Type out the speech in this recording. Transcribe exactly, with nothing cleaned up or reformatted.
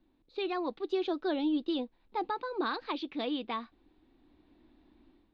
虽然我不接受个人预定，但帮帮忙还是可以的。